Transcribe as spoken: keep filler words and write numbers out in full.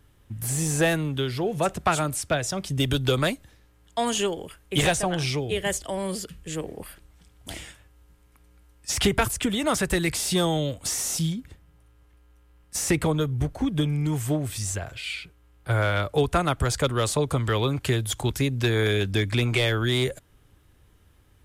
dizaine de jours. Vote par anticipation qui débute demain. onze jours. Exactement. Il reste onze jours. Il reste onze jours. Ouais. Ce qui est particulier dans cette élection-ci, c'est qu'on a beaucoup de nouveaux visages. Euh, autant dans Prescott-Russell, Cumberland, que du côté de, de Glengarry,